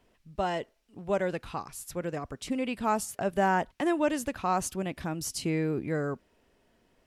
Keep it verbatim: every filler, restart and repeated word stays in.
but what are the costs? What are the opportunity costs of that? And then what is the cost when it comes to your